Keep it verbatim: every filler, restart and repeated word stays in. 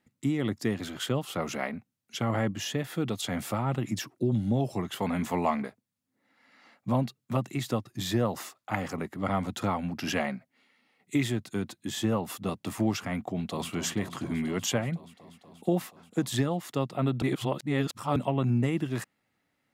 eerlijk tegen zichzelf zou zijn, zou hij beseffen dat zijn vader iets onmogelijks van hem verlangde. Want wat is dat zelf eigenlijk waaraan we trouw moeten zijn? Is het het zelf dat tevoorschijn komt als we slecht gehumeurd zijn? Of het zelf dat aan de deur gaan alle nederige